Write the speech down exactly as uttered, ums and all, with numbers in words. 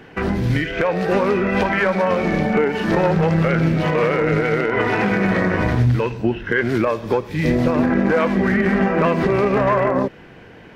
Ni se han vuelto diamantes como pensé. Los busqué en las gotitas de agüita clara.